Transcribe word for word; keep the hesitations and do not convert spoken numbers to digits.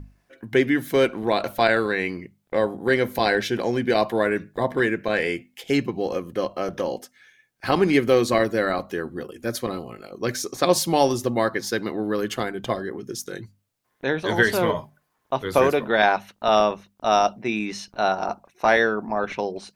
Babyfoot Fire Ring or Ring of Fire should only be operated operated by a capable adult. How many of those are there out there, really? That's what I want to know. Like, how small is the market segment we're really trying to target with this thing? There's They're also very small. a There's photograph of uh, these uh, fire marshals